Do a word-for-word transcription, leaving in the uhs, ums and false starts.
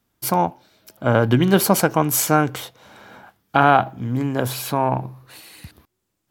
Euh, de mille neuf cent cinquante-cinq à mille neuf cent